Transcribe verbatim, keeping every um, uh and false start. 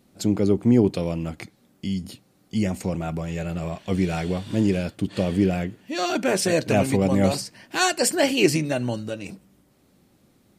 azok mióta vannak így, ilyen formában jelen a, a világban? Mennyire tudta a világ ja, persze értem, elfogadni mit mondasz. Azt? Hát ezt nehéz innen mondani.